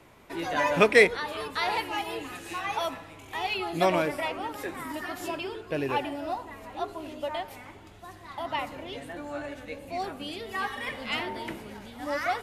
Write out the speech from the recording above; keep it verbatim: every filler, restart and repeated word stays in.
Okay. I have used uh, I have used no a motor driver, Bluetooth module, Arduino, a push button, a battery, four wheels, and motors.